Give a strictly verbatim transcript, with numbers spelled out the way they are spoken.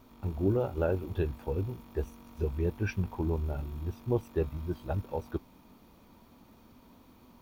Angola leidet unter den Folgen des sowjetischen Kolonialismus, der dieses Land ausgebeutet hat.